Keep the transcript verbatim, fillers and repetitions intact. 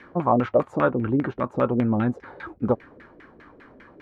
Da war eine Stadtzeitung, eine linke Stadtzeitung in Mainz. Und da